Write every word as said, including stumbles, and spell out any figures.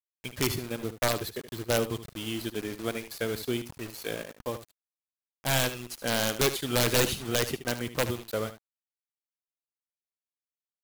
increasing the number of file descriptors available to the user that is running Server Suite is uh, important. And uh, virtualization related memory problems are